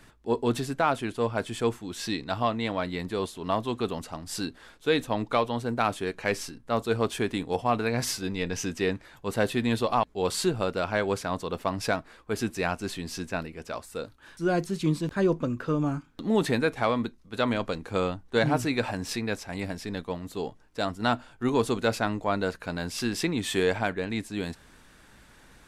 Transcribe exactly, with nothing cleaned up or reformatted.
我我其实大学的时候还去修辅系，然后念完研究所，然后做各种尝试，所以从高中升大学开始，到最后确定，我花了大概十年的时间，我才确定说啊，我适合的还有我想要走的方向会是职涯咨询师这样的一个角色。职涯咨询师他有本科吗？目前在台湾比较没有本科，对，它是一个很新的产业，很新的工作这样子。那如果说比较相关的，可能是心理学和人力资源。